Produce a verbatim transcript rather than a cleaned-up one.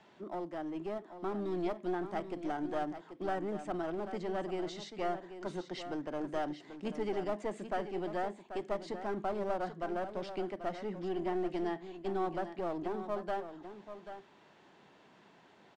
olganligi mamnuniyat bilan ta'kidlandi. Ularning samarali natijalarga erishishga qiziqish bildirildi. Litva delegatsiyasi tarkibida yetakchi kompaniyalar rahbarlari Toshkentga tashrif buyurganligini inobatga olgan holda